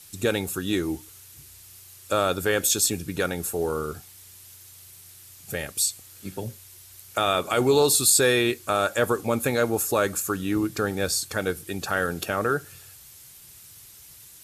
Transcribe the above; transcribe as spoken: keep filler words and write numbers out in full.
gunning for you. Uh, the Vamps just seem to be gunning for Vamps. People. Uh, I will also say, uh, Everett, one thing I will flag for you during this kind of entire encounter,